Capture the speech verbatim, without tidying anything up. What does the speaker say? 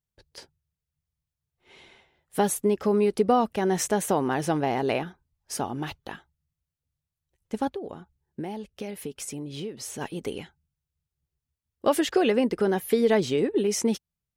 Fast ni kommer ju tillbaka nästa sommar som väl är, sa Märta. Det var då Melker fick sin ljusa idé. Varför skulle vi inte kunna fira jul i snick